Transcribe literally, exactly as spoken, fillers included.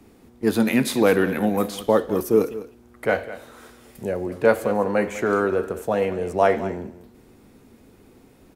is an insulator and it won't let the spark go through it. Okay. Yeah, we definitely want to make sure that the flame is lighting